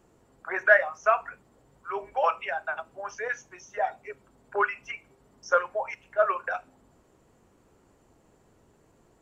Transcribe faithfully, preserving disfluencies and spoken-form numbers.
président ensemble, Longondi a un conseil spécial et politique, Salomon Itika Londa.